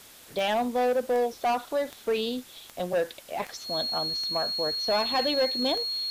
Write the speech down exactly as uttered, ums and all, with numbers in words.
downloadable software, free, and worked excellent on the smartboard. So I highly recommend